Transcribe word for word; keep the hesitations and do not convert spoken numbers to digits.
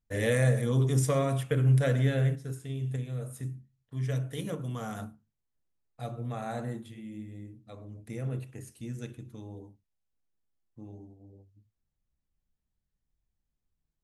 É, eu, eu só te perguntaria antes, assim, tem, se tu já tem alguma, alguma área de, algum tema de pesquisa que tu, tu